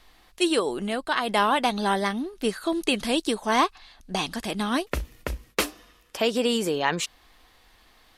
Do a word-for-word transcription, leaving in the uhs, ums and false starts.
Ví dụ nếu có ai đó đang lo lắng vì không tìm thấy chìa khóa, bạn có thể nói: Take it easy, I'm